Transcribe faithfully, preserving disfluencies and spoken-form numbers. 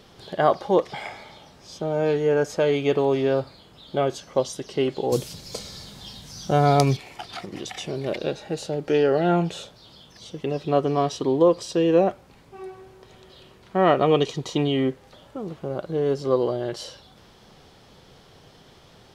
output. So yeah, that's how you get all your notes across the keyboard. Um, let me just turn that S O B around so you can have another nice little look. See that? Alright, I'm going to continue. Oh, look at that, there's a little ant.